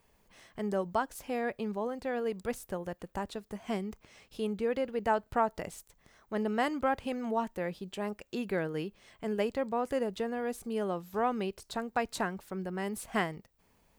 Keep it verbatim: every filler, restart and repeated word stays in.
And though Buck's hair involuntarily bristled at the touch of the hand, he endured it without protest. When the man brought him water, he drank eagerly, and later bolted a generous meal of raw meat chunk by chunk from the man's hand.